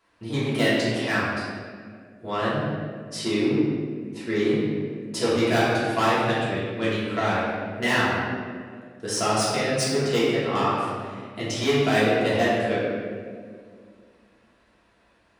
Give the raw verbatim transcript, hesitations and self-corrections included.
He began to count, one, two, three, till he got to five hundred, when he cried, "Now!" The saucepans were taken off, and he invited the head cook